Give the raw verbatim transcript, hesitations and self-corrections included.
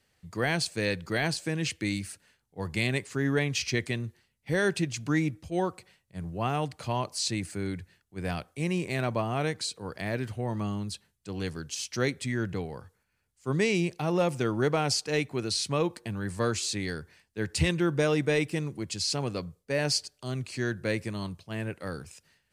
grass-fed, grass-finished beef, organic free-range chicken, heritage breed pork, and wild-caught seafood without any antibiotics or added hormones, delivered straight to your door. For me, I love their ribeye steak with a smoke and reverse sear, their tender belly bacon, which is some of the best uncured bacon on planet Earth.